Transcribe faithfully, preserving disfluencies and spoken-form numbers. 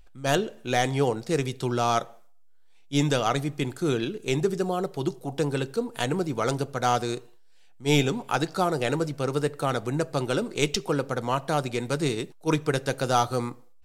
மெல் லான்யோன் தெரிவித்துள்ளார். இந்த அறிவிப்பின் கீழ் எந்தவிதமான பொதுக்கூட்டங்களுக்கும் அனுமதி வழங்கப்படாது. மேலும் அதுக்கான அனுமதி பெறுவதற்கான விண்ணப்பங்களும் ஏற்றுக்கொள்ளப்பட மாட்டாது என்பது குறிப்பிடத்தக்கதாகும்.